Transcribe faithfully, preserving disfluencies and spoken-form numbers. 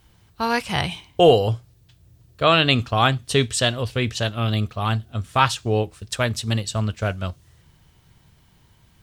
Oh, okay. Or go on an incline, two percent or three percent on an incline, and fast walk for twenty minutes on the treadmill.